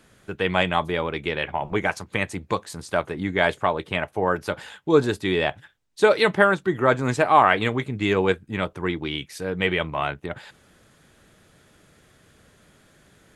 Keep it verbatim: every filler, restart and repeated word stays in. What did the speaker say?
that they might not be able to get at home. We got some fancy books and stuff that you guys probably can't afford, so we'll just do that. So, you know, parents begrudgingly said, all right, you know, we can deal with, you know, three weeks, uh, maybe a month, you know.